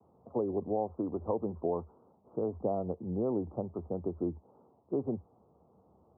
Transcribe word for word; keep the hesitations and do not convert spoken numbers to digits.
what Wall Street was hoping for, shares down at nearly ten percent this week. Jason,